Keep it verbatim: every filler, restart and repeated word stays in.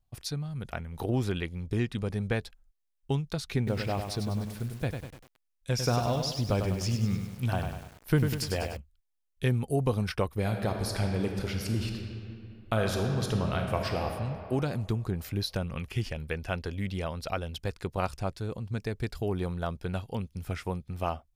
Zimmer mit einem gruseligen Bild über dem Bett und das Kinderschlafzimmer mit fünf Betten. Es sah aus wie bei den sieben, nein, fünf Zwergen. Im oberen Stockwerk gab es kein elektrisches Licht. Also musste man einfach schlafen oder im Dunkeln flüstern und kichern, wenn Tante Lydia uns alle ins Bett gebracht hatte und mit der Petroleumlampe nach unten verschwunden war.